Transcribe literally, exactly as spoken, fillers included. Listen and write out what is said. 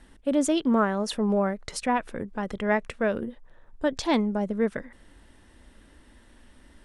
It is eight miles from Warwick to Stratford by the direct road, but ten by the river.